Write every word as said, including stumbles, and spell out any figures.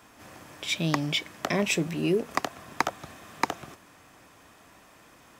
change attribute,